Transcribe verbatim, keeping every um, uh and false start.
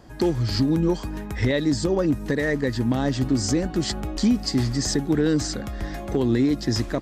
Tor Júnior realizou a entrega de mais de duzentos kits de segurança, coletes e